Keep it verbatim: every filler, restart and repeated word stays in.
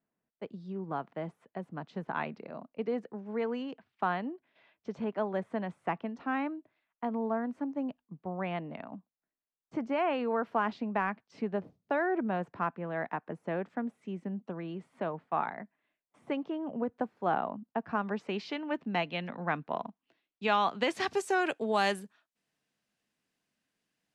that you love this as much as I do. It is really fun to take a listen a second time and learn something brand new. Today, we're flashing back to the third most popular episode from season three so far, Syncing with the Flow, a conversation with Megan Rempel. Y'all, this episode was